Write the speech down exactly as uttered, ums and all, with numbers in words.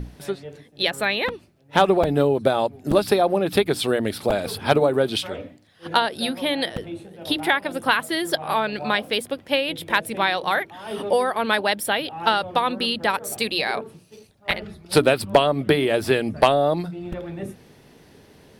Yes, I am. How do I know about, let's say I want to take a ceramics class. How do I register? Uh, you can keep track of the classes on my Facebook page, Patsy Bile Art, or on my website, uh, bomb-b dot studio. And so that's bomb-b, as in bomb?